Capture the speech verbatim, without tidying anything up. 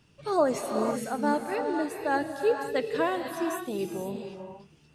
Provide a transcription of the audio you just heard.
Policies of our Prime Minister keeps the currency stable.